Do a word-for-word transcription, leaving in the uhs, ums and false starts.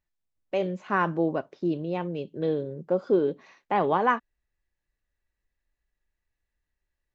เป็นชาบูแบบพรีเมียมนิดนึงก็คือแต่ว่ารา